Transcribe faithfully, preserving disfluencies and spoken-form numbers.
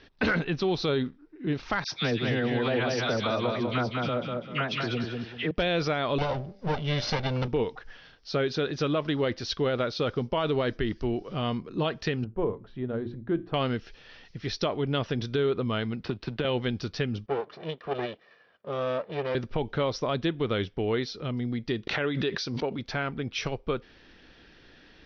it's also fascinating hearing what they have to say about a lot of these matches, and it bears out a lot of what you said in the book. So it's a, it's a lovely way to square that circle. And by the way, people, um, like Tim's books, you know, it's a good time if if you're stuck with nothing to do at the moment to, to delve into Tim's books. Equally, uh, you know, the podcast that I did with those boys, I mean, we did Kerry Dixon, Bobby Tambling, Chopper,